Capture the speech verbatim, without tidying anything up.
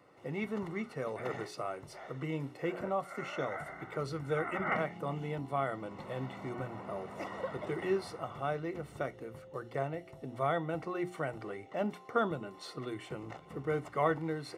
And even retail herbicides are being taken off the shelf because of their impact on the environment and human health. But there is a highly effective, organic, environmentally friendly, and permanent solution for both gardeners